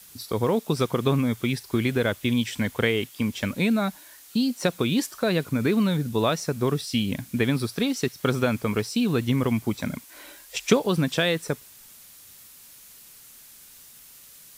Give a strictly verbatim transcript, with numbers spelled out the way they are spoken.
з того року закордонною поїздкою лідера Північної Кореї Кім Чен Іна. І ця поїздка, як не дивно, відбулася до Росії, де він зустрівся з президентом Росії Владимиром Путіним. Що означає ця